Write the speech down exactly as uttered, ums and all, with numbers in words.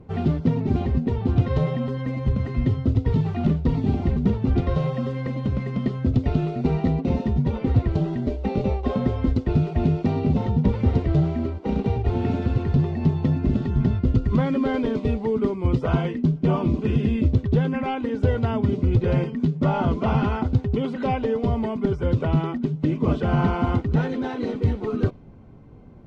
Many, many people do mosaic, don't be. Generally say now we be dead. Baba, musically one more percent. Because many, many people.